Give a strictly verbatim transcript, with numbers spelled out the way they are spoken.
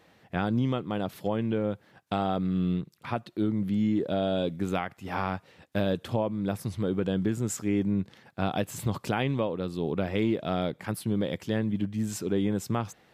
Ja, niemand meiner Freunde ähm, hat irgendwie äh, gesagt, ja, äh, Torben, lass uns mal über dein Business reden, äh, als es noch klein war oder so. Oder hey, äh, kannst du mir mal erklären, wie du dieses oder jenes machst?